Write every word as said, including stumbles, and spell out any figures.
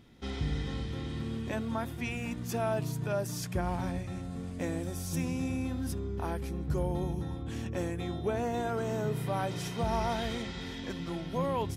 and my feet touch the sky, and it seems I can go anywhere if I try, and the world's